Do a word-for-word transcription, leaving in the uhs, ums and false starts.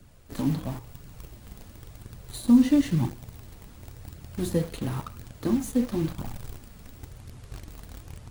cet endroit. Sans jugement, vous êtes là, dans cet endroit.